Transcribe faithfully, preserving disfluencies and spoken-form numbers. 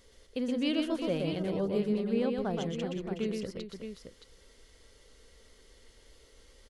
It is a beautiful thing, and it will give me real pleasure to reproduce it.